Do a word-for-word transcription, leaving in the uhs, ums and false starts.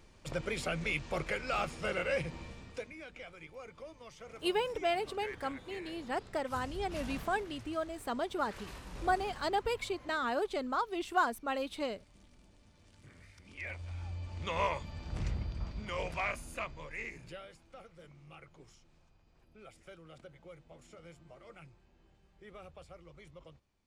Deprisa en mí porque la aceleré. Tenía que averiguar cómo se event management કંપનીની રદ કરવાની અને refund નીતિઓને સમજવાથી મને અનપેક્ષિતના આયોજનમાં વિશ્વાસ મળે છે. No, no vas a morir. Ya es tarde, Marcus. Las células de mi cuerpo se desmoronan. Y va a pasar lo mismo con